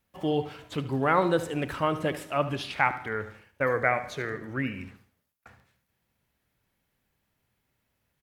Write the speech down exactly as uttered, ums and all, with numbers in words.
helpful to ground us in the context of this chapter that we're about to read.